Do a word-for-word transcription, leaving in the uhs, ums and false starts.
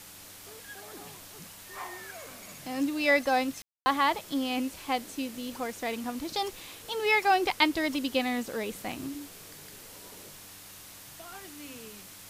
And we are going to go ahead and head to the horse riding competition, and we are going to enter the beginners racing.